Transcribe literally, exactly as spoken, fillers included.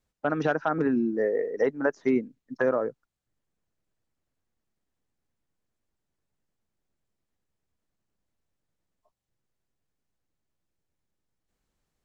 فانا مش عارف اعمل ال- العيد ميلاد فين. انت ايه رايك؟